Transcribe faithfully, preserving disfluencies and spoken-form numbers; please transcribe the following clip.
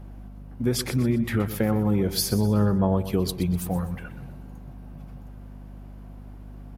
This can lead to a family of similar molecules being formed.